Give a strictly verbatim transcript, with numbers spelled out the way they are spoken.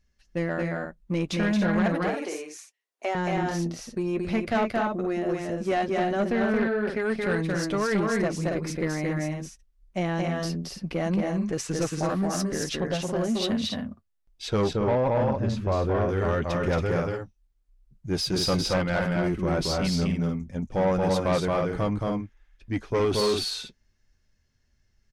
their nature and their remedies. And we pick up, up with yet, yet another character in the stories that we've experienced. And again, again this is this a form of spiritual desolation. desolation. So, so Paul and his father are, are together. together. This, this is sometime after we've last seen, seen them. them. And Paul and his father have come, come to be close, close